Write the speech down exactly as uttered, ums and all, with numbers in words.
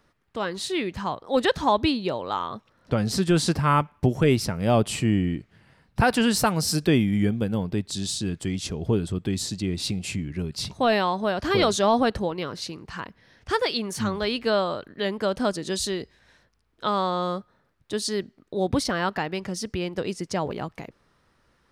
短视与逃，我觉得逃避有啦。短视就是他不会想要去，他就是丧失对于原本那种对知识的追求，或者说对世界的兴趣与热情。会哦，会哦，他有时候会鸵鸟心态。他的隐藏的一个人格特质就是，嗯、呃，就是我不想要改变，可是别人都一直叫我要改变。